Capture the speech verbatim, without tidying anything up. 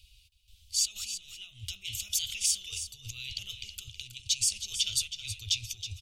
Sau khi nới lỏng các biện pháp giãn cách xã hội cùng với tác động tích cực từ những chính sách hỗ trợ doanh nghiệp của chính phủ,